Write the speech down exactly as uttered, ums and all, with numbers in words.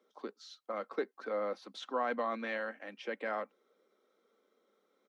click, uh, click uh, subscribe on there and check out